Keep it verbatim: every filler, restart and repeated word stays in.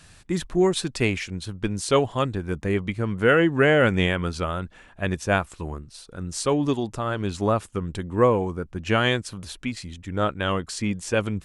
These poor cetaceans have been so hunted that they have become very rare in the Amazon and its affluents, and so little time is left them to grow that the giants of the species do not now exceed seven